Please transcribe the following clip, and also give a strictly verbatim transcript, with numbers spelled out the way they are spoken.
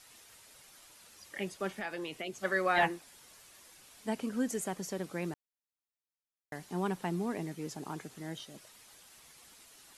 Thanks so much for having me. Thanks, everyone. Yeah. That concludes this episode of Grey Matter. I want to find more interviews on entrepreneurship.